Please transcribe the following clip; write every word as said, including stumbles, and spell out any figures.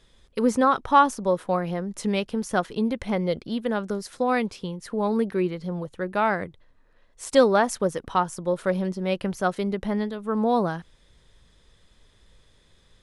It was not possible for him to make himself independent even of those Florentines who only greeted him with regard. Still less was it possible for him to make himself independent of Romola.